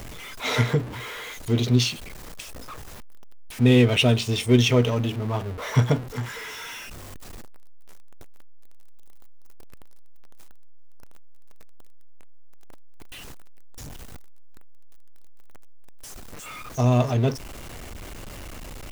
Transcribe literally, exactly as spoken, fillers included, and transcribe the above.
Würde ich nicht. Nee, wahrscheinlich nicht. Würde ich heute auch nicht mehr machen. uh, I'm not